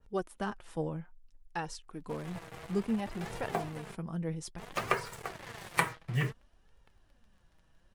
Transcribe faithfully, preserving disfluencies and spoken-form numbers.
"What's that for?" asked Grigori, looking at him threateningly from under his spectacles. Give